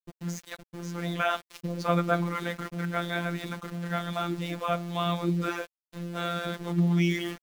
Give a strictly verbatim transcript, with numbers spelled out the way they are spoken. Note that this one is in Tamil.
சரிங்களா? ஸோ அதைத்தான் குரலை குறிப்பிட்டிருக்காங்க. அது என்ன குறிப்பிட்டிருக்காங்கன்னா, ஜீவாத்மா வந்து பூமியில்